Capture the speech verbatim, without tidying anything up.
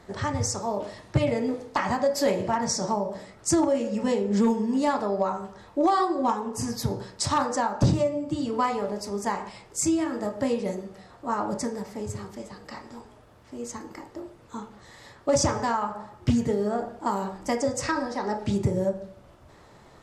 判的时候，被人打他的嘴巴的时候，这位一位荣耀的王，万王之主，创造天地万有的主宰，这样的被人，哇，我真的非常非常感动，非常感动啊！我想到彼得啊，在这个唱头讲的彼得，